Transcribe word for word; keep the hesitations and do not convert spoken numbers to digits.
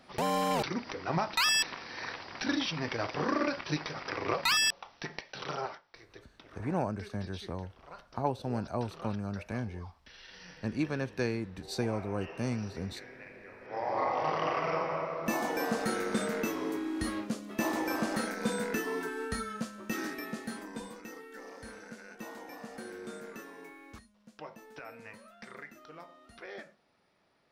Nama If you don't understand yourself, how is someone else going to understand you? And even if they say all the right things and But